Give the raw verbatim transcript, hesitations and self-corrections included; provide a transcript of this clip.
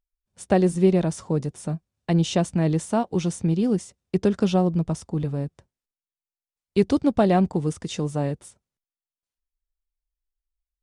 Стали звери расходятся, а несчастная лиса уже смирилась и только жалобно поскуливает. И тут на полянку выскочил заяц.